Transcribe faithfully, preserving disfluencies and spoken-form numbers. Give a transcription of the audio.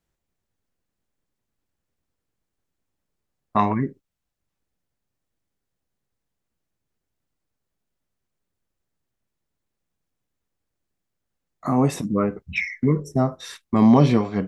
Ah oui. Ah ouais, ça doit être chouette ça. Bah, moi, j'aurais